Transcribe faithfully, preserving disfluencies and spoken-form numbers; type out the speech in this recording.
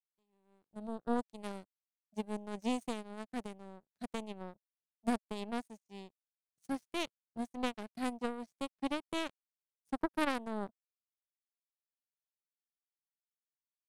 いうのも大きな自分の人生の中での糧にもなっていますし、そして娘が誕生してくれて、そこからの